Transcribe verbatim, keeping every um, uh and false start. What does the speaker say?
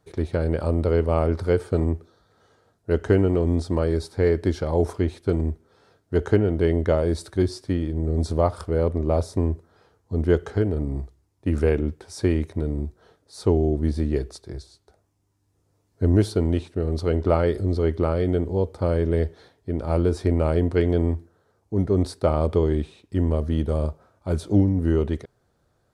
eine andere Wahl treffen. Wir können uns majestätisch aufrichten, wir können den Geist Christi in uns wach werden lassen und wir können die Welt segnen, so wie sie jetzt ist. Wir müssen nicht mehr unsere kleinen Urteile in alles hineinbringen und uns dadurch immer wieder als unwürdig